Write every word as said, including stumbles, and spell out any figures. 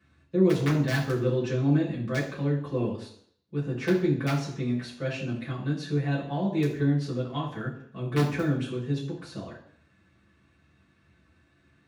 There was one dapper little gentleman in bright-colored clothes, with a chirping, gossiping expression of countenance, who had all the appearance of an author on good terms with his bookseller.